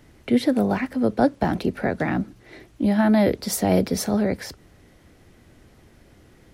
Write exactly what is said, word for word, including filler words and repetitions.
Due to the lack of a bug bounty program, Johanna decided to sell her exp-